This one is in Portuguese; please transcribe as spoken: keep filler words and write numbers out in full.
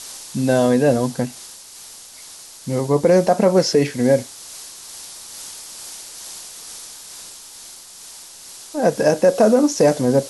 Não, ainda não, cara. Eu vou apresentar pra vocês primeiro. É, Até, até tá dando certo, mas é